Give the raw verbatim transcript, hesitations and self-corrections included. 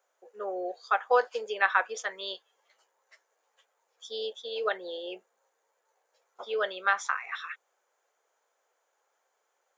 หนูขอโทษจริงๆนะคะพี่ซันนี่ที่ที่วันนี้ที่วันนี้มาสายอะค่ะ